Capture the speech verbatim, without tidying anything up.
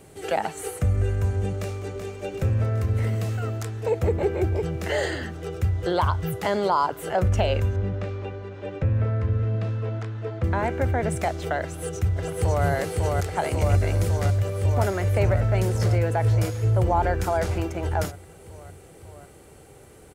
dress. Lots and lots of tape. I prefer to sketch first before, before cutting for, anything. For, for, One of my favorite things to do is actually the watercolor painting of